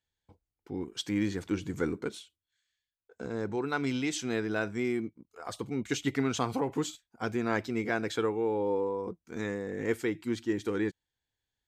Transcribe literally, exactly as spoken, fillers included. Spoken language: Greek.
που στηρίζει αυτούς τους developers. Ε, μπορούν να μιλήσουν, δηλαδή, ας το πούμε, πιο συγκεκριμένους ανθρώπους, αντί να κυνηγάνε, ξέρω εγώ, ε, εφ έι κιους και ιστορίες.